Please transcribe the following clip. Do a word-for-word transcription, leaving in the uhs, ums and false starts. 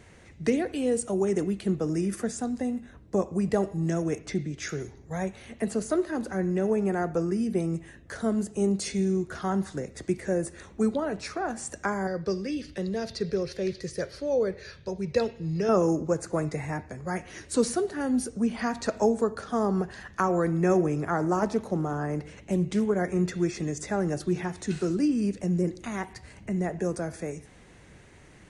There is a way that we can believe for something, but we don't know it to be true, right? And so sometimes our knowing and our believing comes into conflict because we want to trust our belief enough to build faith to step forward, but we don't know what's going to happen, right? So sometimes we have to overcome our knowing, our logical mind, and do what our intuition is telling us. We have to believe and then act, and that builds our faith.